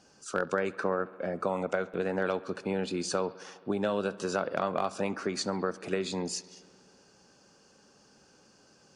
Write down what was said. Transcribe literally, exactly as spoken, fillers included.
for a break or uh, going about within their local community. So we know that there's often an increased number of collisions